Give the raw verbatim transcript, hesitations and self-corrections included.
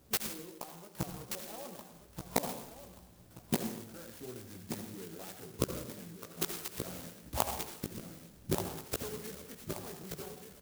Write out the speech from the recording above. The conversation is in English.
two unrecoverable elements. The current shortage is due to a lack of production in this country. So it's not like we don't